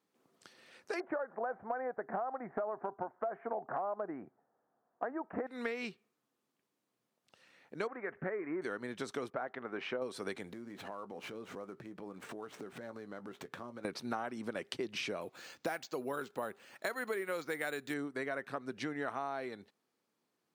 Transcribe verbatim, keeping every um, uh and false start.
They charge less money at the Comedy Cellar for professional comedy. Are you kidding me? And nobody gets paid either. I mean, it just goes back into the show so they can do these horrible shows for other people and force their family members to come, and it's not even a kid's show. That's the worst part. Everybody knows they got to do, they got to come to junior high and